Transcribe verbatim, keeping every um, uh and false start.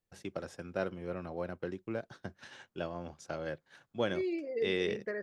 así para sentarme y ver una buena película, la vamos a ver. Bueno, Sí, es eh,